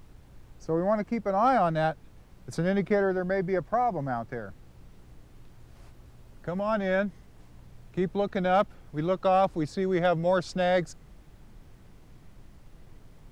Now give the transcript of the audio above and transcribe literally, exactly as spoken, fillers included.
So we want to keep an eye on that. It's an indicator there may be a problem out there. Come on in, keep looking up. We look off, we see we have more snags.